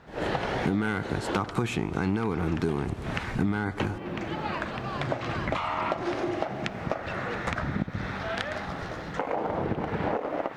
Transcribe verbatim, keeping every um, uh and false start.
America, stop pushing. I know what I'm doing. America.